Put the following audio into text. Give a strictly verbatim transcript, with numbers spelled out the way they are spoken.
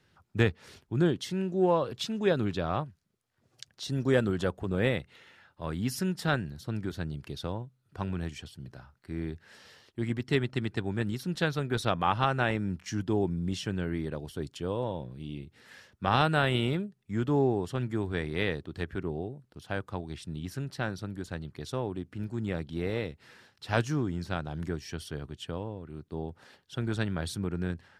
네, 오늘 친구와 친구야 놀자 친구야 놀자 코너에 어, 이승찬 선교사님께서 방문해 주셨습니다. 그 여기 밑에 밑에 밑에 보면 이승찬 선교사 마하나임 주도 미셔너리라고 써 있죠. 이 마하나임 유도 선교회의 또 대표로 또 사역하고 계신 이승찬 선교사님께서 우리 빈군 이야기에 자주 인사 남겨주셨어요. 그렇죠? 그리고 또 선교사님 말씀으로는